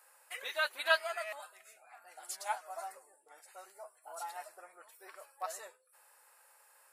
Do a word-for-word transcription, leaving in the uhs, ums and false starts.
Pidot, pidot. Tak cekat, potong story kok. Orang ngasih terus detik kok pas ya.